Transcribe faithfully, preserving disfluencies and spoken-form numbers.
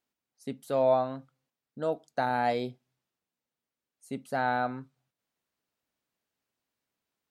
สิบสองนกตายสิบสาม